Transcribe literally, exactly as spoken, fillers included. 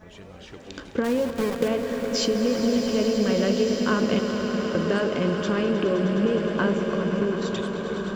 Prior to that, she made me carry my luggage arm and a bell and trying to make us confused.